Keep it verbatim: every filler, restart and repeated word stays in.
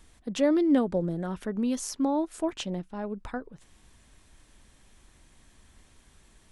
A German nobleman offered me a small fortune if I would part with it.